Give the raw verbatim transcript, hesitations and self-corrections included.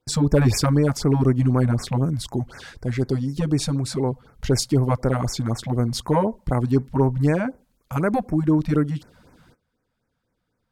jsou tady sami a celou rodinu mají na Slovensku. Takže to dítě by se muselo přestěhovat teda asi na Slovensko, pravděpodobně, anebo půjdou ty rodiče